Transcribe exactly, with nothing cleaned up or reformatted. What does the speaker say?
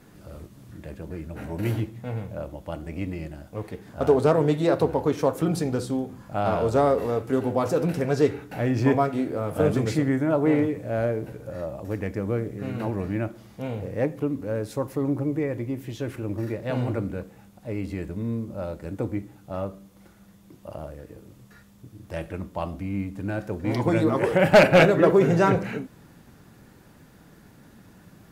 director bai no Romigi mapan dagi ne na okay ato oza Romigi ato pa koi short film sing da su oza Priyo Gopal se adum thengna jai ai je magi film sing si bi na we we director bai no Romina ek film short film khang de dagi feature film khang de am hodam da ai je dum kan to bi director pambi tena to bi ko ko hinjang